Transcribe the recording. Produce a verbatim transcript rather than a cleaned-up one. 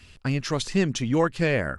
I entrust him to your care.